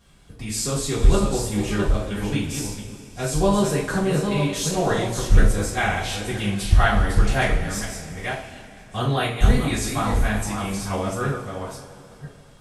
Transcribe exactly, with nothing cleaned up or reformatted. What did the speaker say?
the socio-political future of the release, as well as a coming-of-age story for Princess Ash, the game's primary protagonist. Unlike previous Final Fantasy games, however,